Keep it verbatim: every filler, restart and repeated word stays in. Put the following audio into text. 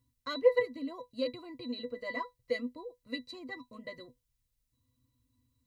అభివృద్ధిలో ఎటువంటి నిలుపుదల, తెంపు, విచ్ఛేదం ఉండదు.